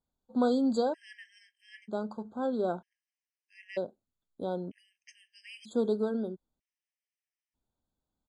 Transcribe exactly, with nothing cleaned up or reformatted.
kopmayınca kopar ya. Yani şöyle görmemiş.